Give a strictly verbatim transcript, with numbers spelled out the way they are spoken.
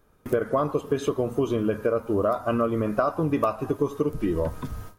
per quanto spesso confusi in letteratura, hanno alimentato un dibattito costruttivo.